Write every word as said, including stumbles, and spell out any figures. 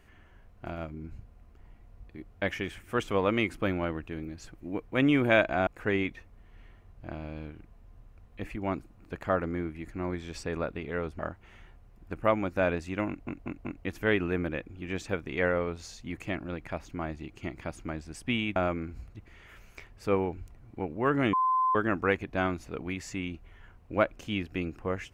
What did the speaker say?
Um, actually, first of all, let me explain why we're doing this. W when you ha uh, create, uh, if you want the car to move, you can always just say let the arrows move. The problem with that is you don't, it's very limited. You just have the arrows, you can't really customize it, you can't customize the speed. Um, so what we're going to do, we're going to break it down so that we see what key is being pushed